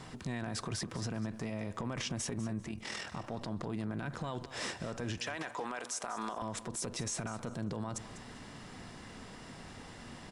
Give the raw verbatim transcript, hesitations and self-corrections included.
Najskôr si pozrieme tie komerčné segmenty a potom pôjdeme na cloud. Takže China Commerce, tam v podstate sa ráta ten domáci